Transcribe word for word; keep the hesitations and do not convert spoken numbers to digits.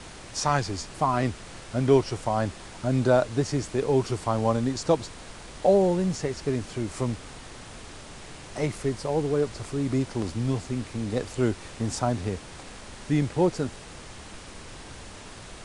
sizes, fine and ultra fine, and uh, this is the ultra fine one, and it stops all insects getting through, from aphids all the way up to flea beetles. Nothing can get through inside here. The important